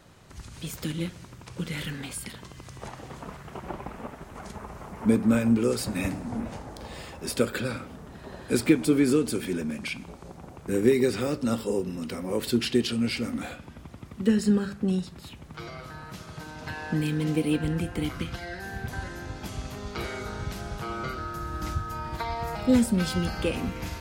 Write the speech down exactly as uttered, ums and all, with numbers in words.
Pistolet oder ein Messer? Mit meinen bloßen Händen. Ist doch klar. Es gibt sowieso zu viele Menschen. Der Weg ist hart nach oben und am Aufzug steht schon eine Schlange. Das macht nichts. Nehmen wir eben die Treppe. Lass mich mitgehen.